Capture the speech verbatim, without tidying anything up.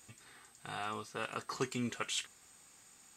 uh, with a, a clicking touch screen.